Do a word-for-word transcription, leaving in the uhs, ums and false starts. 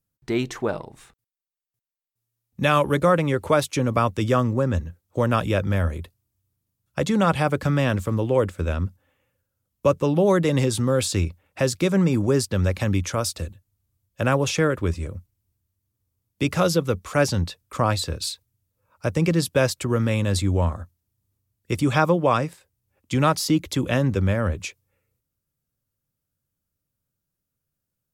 Day twelve. Now, regarding your question about the young women who are not yet married, I do not have a command from the Lord for them, but the Lord in His mercy has given me wisdom that can be trusted, and I will share it with you. Because of the present crisis, I think it is best to remain as you are. If you have a wife, do not seek to end the marriage.